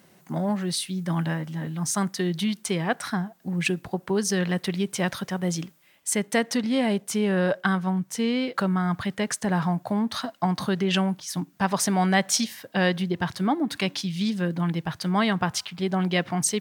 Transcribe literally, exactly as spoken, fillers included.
Bon, je suis dans la, la, l'enceinte du théâtre où je propose l'atelier Théâtre Terre d'Asile. Cet atelier a été euh, inventé comme un prétexte à la rencontre entre des gens qui ne sont pas forcément natifs euh, du département, mais en tout cas qui vivent dans le département et en particulier dans le Gap-Pensée,